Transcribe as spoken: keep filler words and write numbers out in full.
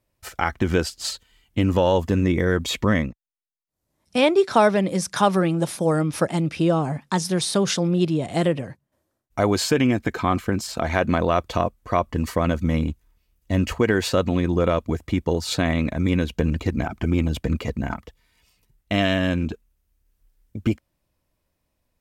activists involved in the Arab Spring. Andy Carvin is covering the forum for N P R as their social media editor. I was sitting at the conference. I had my laptop propped in front of me, and Twitter suddenly lit up with people saying, Amina's been kidnapped, Amina's been kidnapped. And be-